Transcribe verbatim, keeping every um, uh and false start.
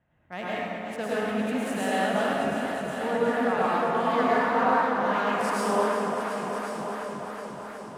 right? So when Jesus said, "Love the Lord your God, all your heart, mind, soul,"